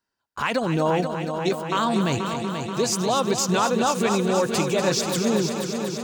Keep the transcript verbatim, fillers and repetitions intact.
I don't know, I don't know if I'll make it. This love, it's not enough anymore to get us through